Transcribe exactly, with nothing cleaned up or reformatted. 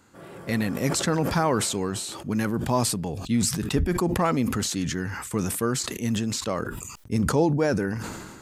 and an external power source whenever possible. Use the typical priming procedure for the first engine start. In cold weather,